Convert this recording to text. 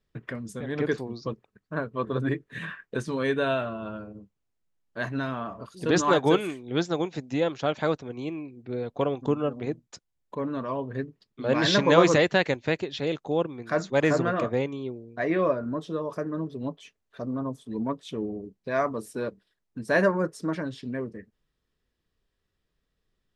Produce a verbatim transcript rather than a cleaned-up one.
كان مسمينه كتفه كتف الفترة بالظبط. الفترة دي. اسمه ايه ده؟ احنا خسرنا لبسنا جون، واحد صفر. لبسنا جون في الدقيقة مش عارف حاجة وتمانين بكرة من كورنر بهيد. كورنر اه بهيد، مع ان مع انك الشناوي والله ساعتها كان فاكر شايل كور من خد خد سواريز ومن منه. كافاني و... ايوه الماتش ده هو خد منهم في الماتش، خد منهم في الماتش وبتاع، بس من ساعتها ما تسمعش عن الشناوي تاني.